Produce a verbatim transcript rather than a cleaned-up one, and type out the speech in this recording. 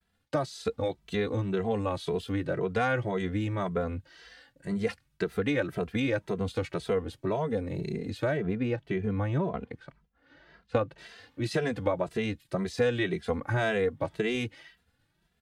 och underhållas och så vidare. Och där har ju VIMAB en, en jättefördel för att vi är ett av de största servicebolagen i, i Sverige. Vi vet ju hur man gör liksom. Så att vi säljer inte bara batteri utan vi säljer liksom, här är batteri,